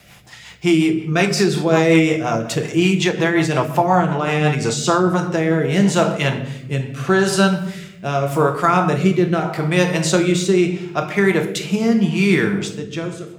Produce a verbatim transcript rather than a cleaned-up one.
He makes his way uh, to Egypt. There he's in a foreign land. He's a servant there. He ends up in, in prison uh, for a crime that he did not commit. And so you see a period of ten years that Joseph